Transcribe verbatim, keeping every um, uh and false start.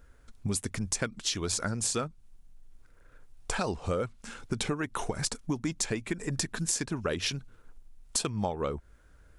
was the contemptuous answer. Tell her that her request will be taken into consideration tomorrow.